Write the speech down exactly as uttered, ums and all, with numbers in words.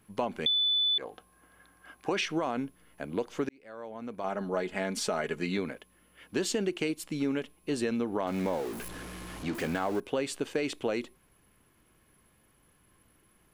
bumping the field. Push Run and look for the arrow on the bottom right-hand side of the unit. This indicates the unit is in the run mode. You can now replace the faceplate